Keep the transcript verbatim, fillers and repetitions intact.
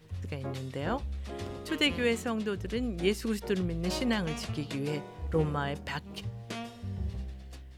가 있는데요. 초대교회 성도들은 예수 그리스도를 믿는 신앙을 지키기 위해 로마의 박